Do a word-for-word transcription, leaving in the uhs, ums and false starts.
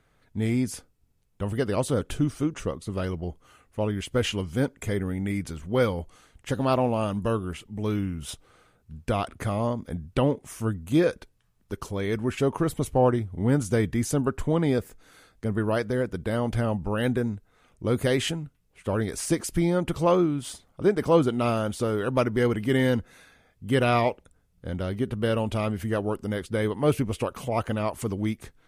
needs. Don't forget, they also have two food trucks available for all your special event catering needs as well. Check them out online, burgers blues dot com. And don't forget the Clay Edwards Show Christmas Party, Wednesday, December twentieth. Going to be right there at the downtown Brandon location, starting at six p.m. to close. I think they close at nine, so everybody will be able to get in, get out, and uh, get to bed on time if you got work the next day. But most people start clocking out for the week